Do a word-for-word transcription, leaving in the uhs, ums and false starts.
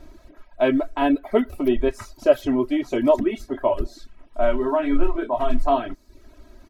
Um, and hopefully this session will do so, not least because uh, we're running a little bit behind time.